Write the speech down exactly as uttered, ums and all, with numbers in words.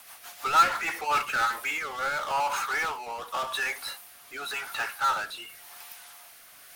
Blind people can be aware of real-world objects using technology.